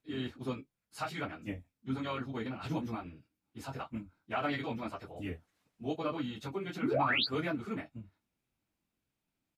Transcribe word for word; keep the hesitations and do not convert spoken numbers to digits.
이 우선 사실이라면 예. 윤석열 후보에게는 아주 엄중한 이 사태다. 음. 야당에게도 엄중한 사태고 예. 무엇보다도 이 정권 교체를 갈망하는 거대한 그 흐름에 음.